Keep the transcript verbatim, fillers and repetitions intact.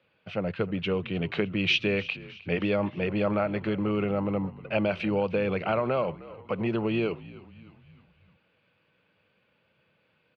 And I could be joking. It could be shtick. Maybe I'm maybe I'm not in a good mood and I'm gonna M F you all day. Like, I don't know, but neither will you.